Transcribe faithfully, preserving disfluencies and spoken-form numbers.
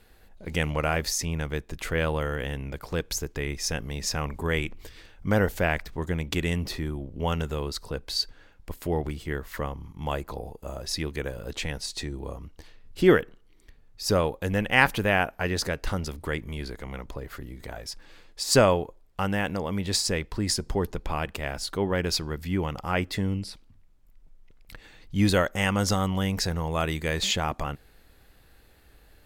Again, what I've seen of it, the trailer and the clips that they sent me sound great. Matter of fact, we're going to get into one of those clips before we hear from Michael, uh, so you'll get a, a chance to um, hear it. So, and then after that, I just got tons of great music I'm going to play for you guys. So, on that note, let me just say, please support the podcast. Go write us a review on iTunes. Use our Amazon links. I know a lot of you guys shop on